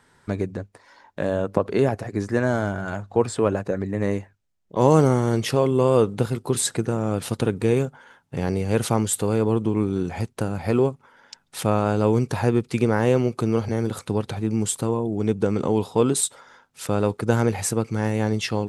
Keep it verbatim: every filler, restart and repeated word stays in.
ما جدا. آه طب ايه، هتحجز لنا كورس ولا هتعمل لنا ايه؟ اه انا ان شاء الله داخل كورس كده الفترة الجاية، يعني هيرفع مستواي برضو الحتة حلوة. فلو انت حابب تيجي معايا ممكن نروح نعمل اختبار تحديد مستوى ونبدأ من الاول خالص. فلو كده هعمل حسابك معايا يعني ان شاء